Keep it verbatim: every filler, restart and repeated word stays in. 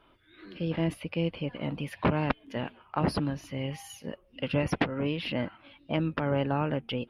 He investigated and described osmosis, respiration, embryology,